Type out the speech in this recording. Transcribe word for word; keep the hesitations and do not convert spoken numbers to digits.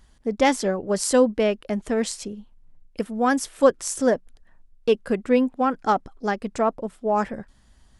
The desert was so big and thirsty. If one's foot slipped, it could drink one up like a drop of water.